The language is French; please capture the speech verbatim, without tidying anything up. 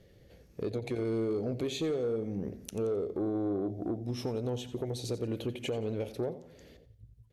Et donc euh, on pêchait euh, euh, au, au bouchon là, non je sais plus comment ça s'appelle le truc que tu ramènes vers toi.